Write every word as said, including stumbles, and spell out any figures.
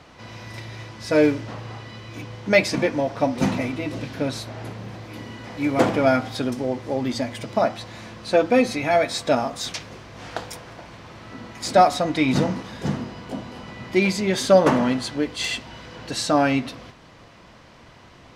So it makes it a bit more complicated because you have to have sort of all, all these extra pipes. So basically how it starts, it starts on diesel. These are your solenoids which decide